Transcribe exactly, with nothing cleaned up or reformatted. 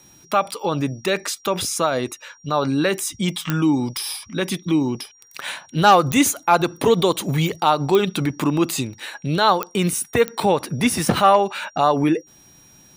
tapped on the desktop side. Now let it load. Let it load. Now these are the products we are going to be promoting. Now in StayCut, this is how uh, we'll